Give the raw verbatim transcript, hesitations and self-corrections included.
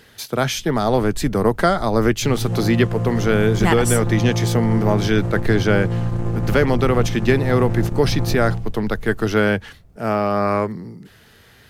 strašne málo vecí do roka, ale väčšinou sa to zíde potom, že, že do jedného týždňa, či som mal, že také, že dve moderovačky, Deň Európy v Košiciach, potom také akože uh,